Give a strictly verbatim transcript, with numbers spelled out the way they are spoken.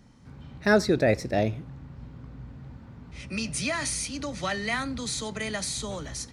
How's your day today? Mi día ha sido volando sobre las olas.